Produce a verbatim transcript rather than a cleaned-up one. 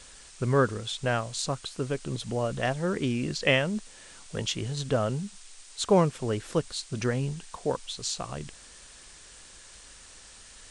The murderess now sucks the victim's blood at her ease, and, when she has done, scornfully flicks the drained corpse aside.